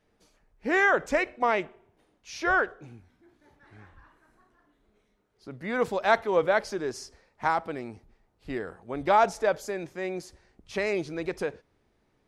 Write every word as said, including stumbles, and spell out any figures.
Here, take my shirt. It's a beautiful echo of Exodus happening here. When God steps in, things change, and they get to